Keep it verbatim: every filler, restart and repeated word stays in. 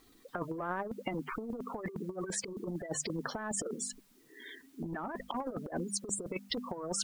of live and pre-recorded real estate investing classes. Not all of them specific to Coral